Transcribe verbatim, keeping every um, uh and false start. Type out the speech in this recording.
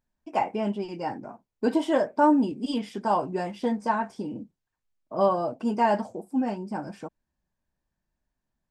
改变这一点的，尤其是当你意识到原生家庭，呃，给你带来的负负面影响的时候。